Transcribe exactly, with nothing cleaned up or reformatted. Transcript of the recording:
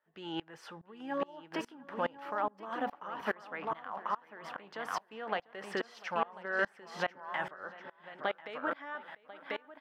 be this real sticking point for a lot of authors right now. Authors, they just feel like this is stronger than ever. Like they would have, like they would